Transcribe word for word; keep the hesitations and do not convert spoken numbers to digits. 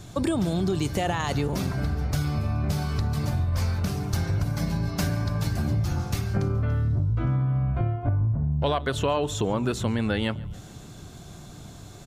Sobre o mundo literário. Olá pessoal, sou Anderson Mendanha.